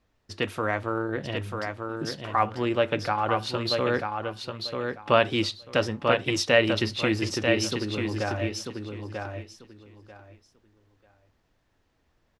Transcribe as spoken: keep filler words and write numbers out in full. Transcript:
existed forever and forever is probably like a god of some sort, god of some sort. But he doesn't. But instead, he just chooses to be a silly little guy.